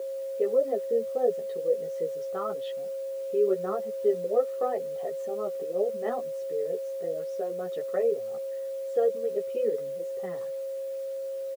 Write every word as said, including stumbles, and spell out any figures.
It would have been pleasant to witness his astonishment. He would not have been more frightened had some of the old mountain spirits they are so much afraid of suddenly appeared in his path.